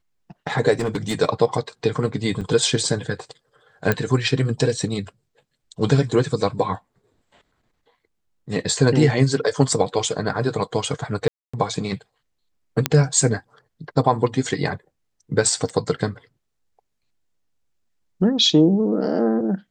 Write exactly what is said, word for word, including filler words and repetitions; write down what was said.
حاجه قديمه بجديده. اتوقع التليفون الجديد انت لسه شاري السنه اللي فاتت. انا تليفوني شاري من ثلاث سنين، وداخل دلوقتي في الاربعه. يعني السنه دي مم. هينزل ايفون سبعتاشر، انا عندي تلتاشر، فاحنا كده اربع سنين. انت سنه. طبعا برضه يفرق يعني. بس فتفضل كمل. ماشي.